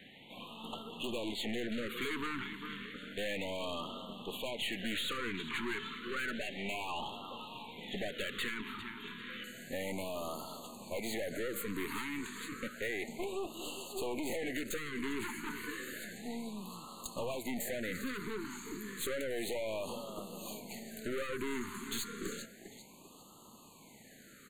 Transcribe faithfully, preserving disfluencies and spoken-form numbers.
Give that some little more flavor. And uh, the fat should be starting to drip right about now. It's about that temp. And uh, I just got grilled from behind. Hey. So we're just having a good time, dude. My wife's being funny. So anyways, uh, here we are, dude. Just